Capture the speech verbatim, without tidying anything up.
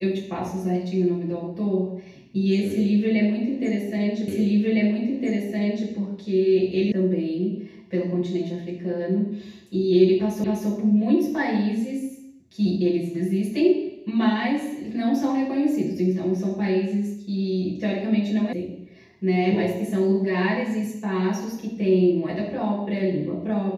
Eu te passo certinho o nome do autor, e esse livro ele é muito interessante, esse livro ele é muito interessante porque ele também, pelo continente africano, e ele passou, passou por muitos países que eles existem, mas não são reconhecidos, então são países que teoricamente não existem, né, mas que são lugares e espaços que têm moeda própria, língua própria,